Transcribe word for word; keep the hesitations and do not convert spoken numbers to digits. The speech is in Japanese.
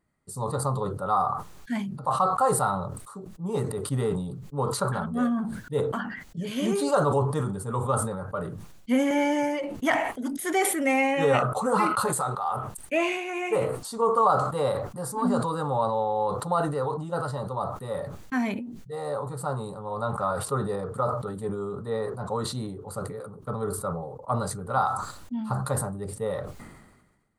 そのお客さんのとこ行ったら、はい、やっぱ八海山見えて綺麗に、もう近くなんで、で、えー、雪が残ってるんですね、ろくがつでもやっぱり。へえー、いや、鬱ですね。いや、これは八海山か。えー、で、仕事終わって、で、その日は当然もう、あの、泊まりで、新潟市内に泊まって、はい。で、お客さんに、あの、なんか一人でプラッと行ける、で、なんか美味しいお酒が飲めるって言ったらもう案内してくれたら、うん、八海山出てきて、